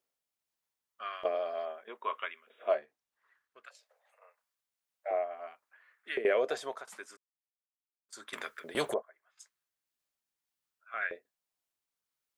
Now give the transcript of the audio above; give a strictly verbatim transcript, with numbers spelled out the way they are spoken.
ああ、よくわかります。はい。私、うん、ああ、いやいや、私もかつてず通勤だったんでよくわかります。はい。